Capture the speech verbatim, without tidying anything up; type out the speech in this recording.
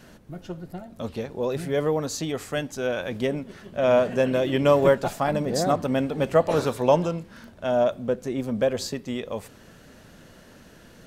Much of the time. Okay, well, if you ever want to see your friend uh, again, uh, then uh, you know where to find him. It's yeah. not the metropolis of London, uh, but the even better city of